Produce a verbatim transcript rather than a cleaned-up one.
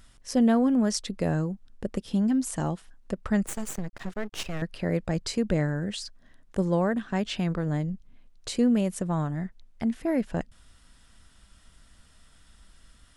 So no one was to go but the king himself, the princess in a covered chair carried by two bearers, the Lord High Chamberlain, two maids of honor, and Fairyfoot.